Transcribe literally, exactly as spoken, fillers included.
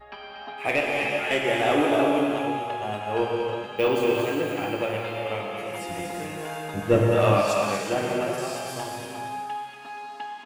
حاجات عادي انا اول اول اهو جوز وخلف على بقى بالظبط اه لا لا